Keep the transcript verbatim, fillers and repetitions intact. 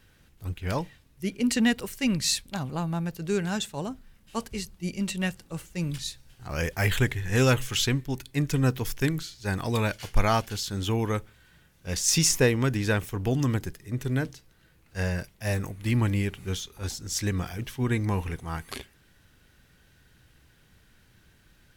Dankjewel. The Internet of Things. Nou, laten we maar met de deur in huis vallen. Wat is the Internet of Things? Nou, eigenlijk heel erg versimpeld. Internet of Things zijn allerlei apparaten, sensoren, uh, systemen die zijn verbonden met het internet. Uh, en op die manier dus een slimme uitvoering mogelijk maken.